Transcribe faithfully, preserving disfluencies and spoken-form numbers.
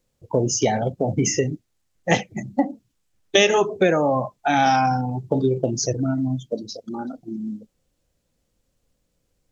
codiciado, como dicen. Pero, pero, ah, convivo con mis hermanos, con mis hermanos, y